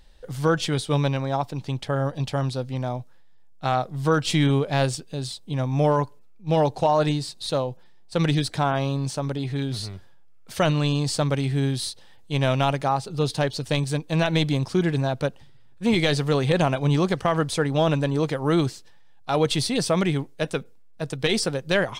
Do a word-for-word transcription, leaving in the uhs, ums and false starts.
virtuous woman, and we often think ter in terms of, you know, uh, virtue as, as, you know, moral, moral qualities. So somebody who's kind, somebody who's mm-hmm. friendly, somebody who's, you know, not a gossip, those types of things. And, and that may be included in that, but I think you guys have really hit on it. When you look at Proverbs thirty-one and then you look at Ruth, uh, what you see is somebody who at the, at the base of it, they're